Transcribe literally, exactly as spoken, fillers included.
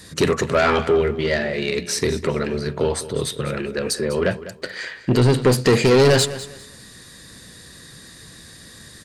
cualquier otro programa, Power B I, Excel, programas de costos, programas de avance de obra. Entonces, pues te generas